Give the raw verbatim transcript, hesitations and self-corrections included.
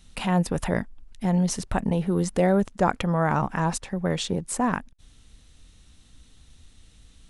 hands with her, and Missus Putney, who was there with Doctor Morrell, asked her where she had sat.